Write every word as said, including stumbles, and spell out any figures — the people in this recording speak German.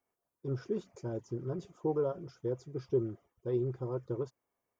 Im Schlichtkleid sind manche Vogelarten schwer zu bestimmen, da ihnen charakteristisch